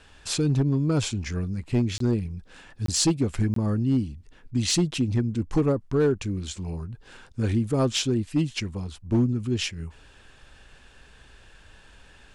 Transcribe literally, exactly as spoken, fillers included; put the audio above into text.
Send him a messenger in the king's name, and seek of him our need, beseeching him to put up prayer to his lord, that he vouchsafe each of us boon of issue.